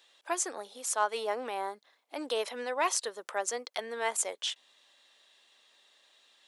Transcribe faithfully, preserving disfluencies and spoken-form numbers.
Presently he saw the young man, and gave him the rest of the present and the message.